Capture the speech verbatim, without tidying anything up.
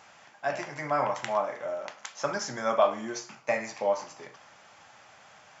I think I think mine was more like uh something similar but we used tennis balls instead